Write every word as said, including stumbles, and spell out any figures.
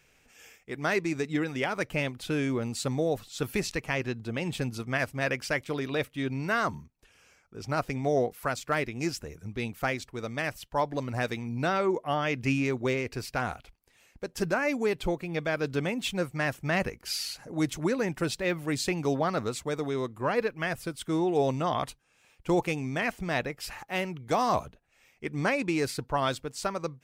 It may be that you're in the other camp too, and some more sophisticated dimensions of mathematics actually left you numb. There's nothing more frustrating, is there, than being faced with a maths problem and having no idea where to start. But today we're talking about a dimension of mathematics which will interest every single one of us, whether we were great at maths at school or not, talking mathematics and God. It may be a surprise, but some of the